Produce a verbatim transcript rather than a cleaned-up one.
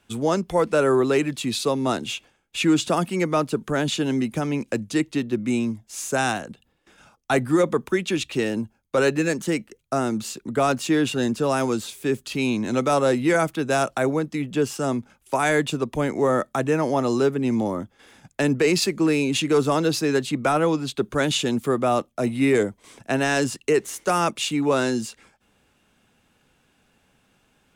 one part that I related to so much. She was talking about depression and becoming addicted to being sad. I grew up a preacher's kid, but I didn't take um, God seriously until I was fifteen. And about a year after that, I went through just some fire to the point where I didn't want to live anymore. And basically, she goes on to say that she battled with this depression for about a year. And as it stopped, she was